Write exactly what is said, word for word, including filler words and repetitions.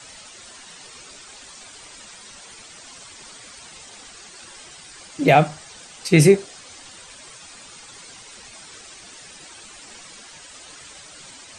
Ya, sí, sí.